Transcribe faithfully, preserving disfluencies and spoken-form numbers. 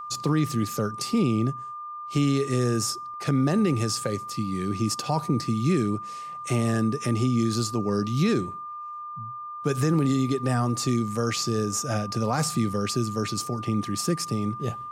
three through thirteen, he is commending his faith to you. He's talking to you, and and he uses the word you. But then when you get down to verses, uh, to the last few verses, verses fourteen through sixteen, yeah.